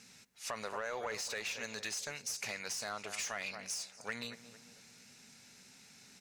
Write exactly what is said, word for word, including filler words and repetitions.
From the railway station in the distance came the sound of trains ringing